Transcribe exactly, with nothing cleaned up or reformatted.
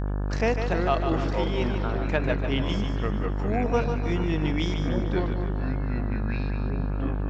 Prête à offrir un canapé libre pour une nuit ou deux.